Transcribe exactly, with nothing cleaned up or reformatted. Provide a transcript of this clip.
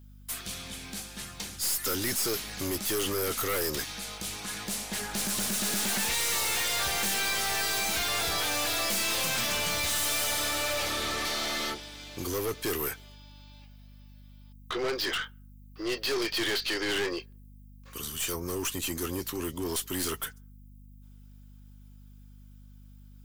Столица мятежной окраины. Глава первая. «Командир, не делайте резких движений!» Прозвучал в наушнике гарнитуры голос призрака.